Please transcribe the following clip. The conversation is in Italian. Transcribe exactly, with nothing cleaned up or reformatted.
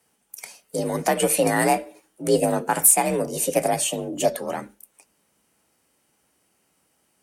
Il montaggio finale vide una parziale modifica della sceneggiatura.